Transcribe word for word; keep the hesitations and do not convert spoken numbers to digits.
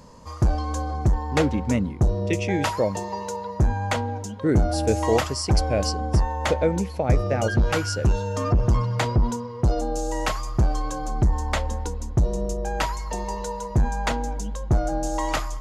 Loaded menu to choose from. Rooms for four to six persons for only five thousand pesos.